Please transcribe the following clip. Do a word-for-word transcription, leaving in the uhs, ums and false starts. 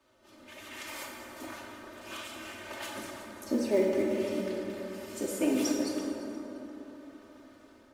So it's very pretty. It's the same as this one.